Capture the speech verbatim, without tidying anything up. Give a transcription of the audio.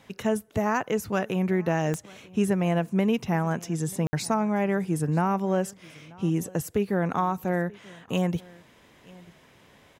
Because that is what Andrew does. He's a man of many talents. He's a singer-songwriter. He's a novelist. He's a speaker and author. And